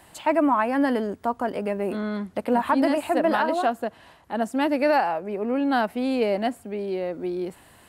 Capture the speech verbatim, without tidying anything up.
حاجه معينه للطاقه الايجابيه. مم. لكن لو حد بيحب القهوه، معلش انا سمعت كده بيقولوا لنا في ناس بي, بي